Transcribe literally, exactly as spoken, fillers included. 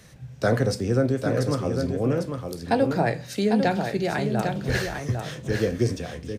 Danke, dass wir hier sein dürfen. Danke, erstmal. Hallo Simone. Hallo Simone. Hallo Kai, vielen Hallo Dank Kai. für die Einladung. Dank für die Einladung. Sehr gerne, wir sind ja eigentlich.